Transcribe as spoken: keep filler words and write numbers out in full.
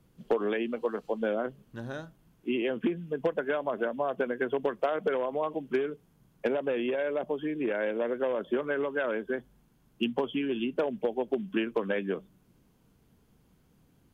por ley me corresponde dar. Ajá. Y en fin, no importa qué vamos a hacer, vamos a tener que soportar, pero vamos a cumplir en la medida de las posibilidades. La recaudación es lo que a veces imposibilita un poco cumplir con ellos.